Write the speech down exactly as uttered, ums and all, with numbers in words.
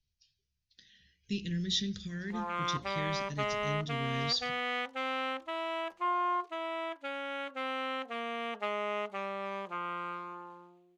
The intermission card, which appears at its end, derives from